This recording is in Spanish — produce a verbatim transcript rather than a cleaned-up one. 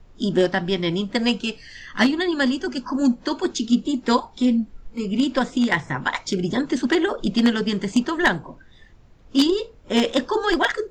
y veo también en internet que hay un animalito que es como un topo chiquitito, que es negrito así, azabache, brillante su pelo, y tiene los dientecitos blancos. Y eh, es como igual que un